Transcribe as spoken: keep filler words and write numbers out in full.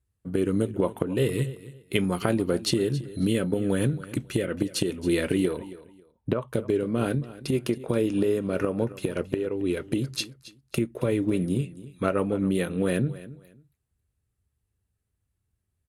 Bedo me gwoko lee i mwaka alip acel mia abongwen ki pyerabicel wi aryo. Dok kabedo man tye ki kwai lee maromo pyerabiro wi abic ki kwai winyi maromo mia angwen